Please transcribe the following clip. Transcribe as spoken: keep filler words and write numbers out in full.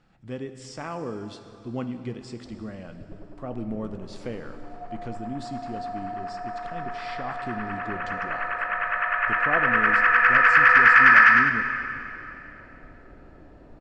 that it sours the one you get at sixty grand probably more than is fair, because the new C T S V is it's kind of shockingly good to drive. The problem is that C T S V, that new